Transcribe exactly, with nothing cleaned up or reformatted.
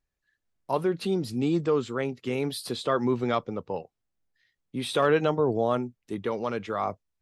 Other teams need those ranked games to start moving up in the poll. You start at number one, they don't want to drop.